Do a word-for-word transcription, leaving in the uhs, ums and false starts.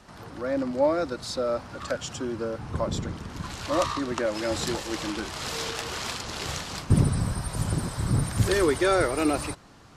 Random wire that's uh, attached to the kite string. Alright, here we go, we're going to see what we can do. There we go, I don't know if you